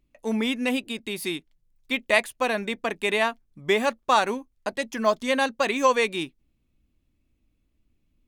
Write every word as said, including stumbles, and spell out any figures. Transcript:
ਉਮੀਦ ਨਹੀਂ ਕੀਤੀ ਸੀ ਕਿ ਟੈਕਸ ਭਰਨ ਦੀ ਪ੍ਰਕਿਰਿਆ ਬੇਹੱਦ ਭਾਰੂ ਅਤੇ ਚੁਣੌਤੀਆਂ ਨਾਲ ਭਰੀ ਹੋਵੇਗੀ।